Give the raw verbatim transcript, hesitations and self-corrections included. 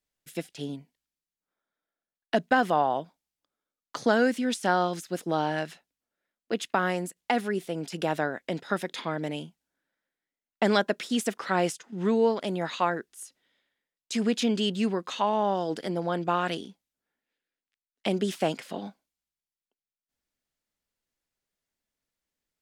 fifteen. Above all, clothe yourselves with love, which binds everything together in perfect harmony. And let the peace of Christ rule in your hearts, to which indeed you were called in the one body. And be thankful.